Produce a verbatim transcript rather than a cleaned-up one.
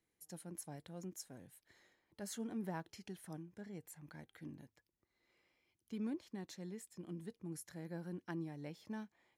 von zweitausendzwölf, das schon im Werktitel von Beredsamkeit kündet. Die Münchner Cellistin und Widmungsträgerin Anja Lechner